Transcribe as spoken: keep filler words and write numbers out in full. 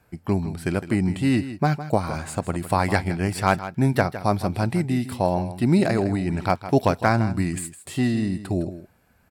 กลุ่มศิลปินที่มากกว่า Spotify อย่างเห็นได้ชัดเนื่องจากความสัมพันธ์ที่ดีของจิมมี่ ไอ โอ วี นะครับผู้ก่อตั้ง Beats ที่ถูก